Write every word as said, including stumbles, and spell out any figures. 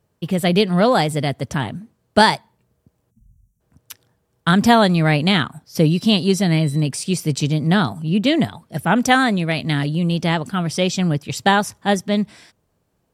because I didn't realize it at the time. But I'm telling you right now, so you can't use it as an excuse that you didn't know. You do know. If I'm telling you right now, you need to have a conversation with your spouse, husband,